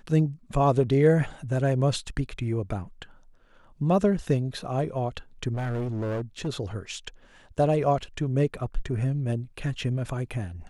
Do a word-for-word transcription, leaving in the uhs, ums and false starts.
Something, Father dear, that I must speak to you about. Mother thinks I ought to marry Lord Chislehurst, that I ought to make up to him and catch him if I can.